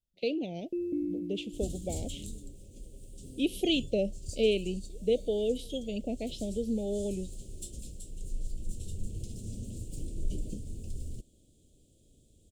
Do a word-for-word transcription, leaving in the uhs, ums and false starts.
queimar, deixa o fogo baixo e frita ele. Depois tu vem com a questão dos molhos.